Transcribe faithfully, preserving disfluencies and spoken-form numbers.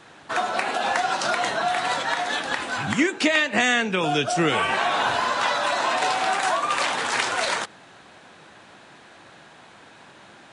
You can't handle the truth.